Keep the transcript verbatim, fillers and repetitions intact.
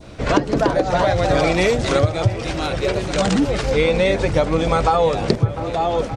Yang ini berapa kali? Ini tiga puluh lima tahun.